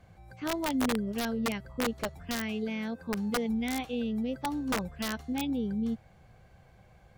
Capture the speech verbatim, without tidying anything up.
ถ้าวันหนึ่งเราอยากคุยกับใครแล้วผมเดินหน้าเองไม่ต้องห่วงครับแม่หนิงมี